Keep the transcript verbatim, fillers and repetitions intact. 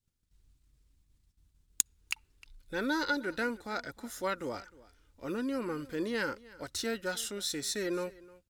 Nana Addo Dankwa Akufo-Addo a ɔno ne ɔmampani a ɔte adwa so sesei no